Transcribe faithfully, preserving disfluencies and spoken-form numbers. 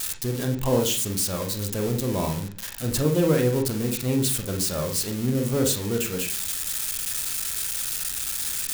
and polished themselves as they went along, until they were able to make names for themselves in universal literature.